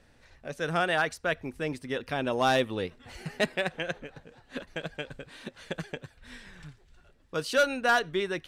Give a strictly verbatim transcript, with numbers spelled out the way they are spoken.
I said, honey, I'm expecting things to get kind of lively. But shouldn't that be the